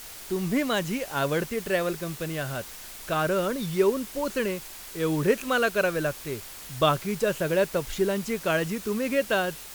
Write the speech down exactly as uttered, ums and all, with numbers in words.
तुम्ही माझी आवडती ट्रॅव्हल कंपनी आहात, कारण येऊन पोचणे एवढेच मला करावे लागते. बाकीच्या सगळ्या तपशीलांची काळजी तुम्ही घेताच.